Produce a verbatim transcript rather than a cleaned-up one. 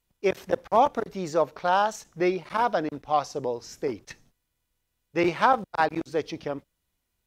if the properties of class, they have an impossible state. They have values that you can